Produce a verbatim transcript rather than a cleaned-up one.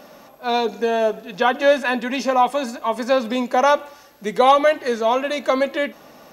uh, the judges and judicial office, officers being corrupt. The government is already committed